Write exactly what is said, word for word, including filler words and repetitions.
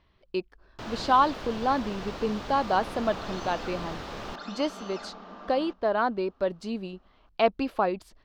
ਇੱਕ ਵਿਸ਼ਾਲ ਫੁੱਲਾਂ ਦੀ ਵਿਭਿੰਨਤਾ ਦਾ ਸਮਰਥਨ ਕਰਦੇ ਹਨ, ਜਿਸ ਵਿੱਚ ਕਈ ਤਰ੍ਹਾਂ ਦੇ ਪਰਜੀਵੀ, ਐਪੀਫਾਈਟਸ